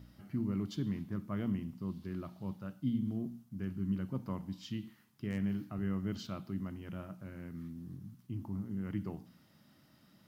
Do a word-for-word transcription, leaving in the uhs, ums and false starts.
più velocemente al pagamento della quota I M U del duemilaquattordici che Enel aveva versato in maniera ehm, in, ridotta.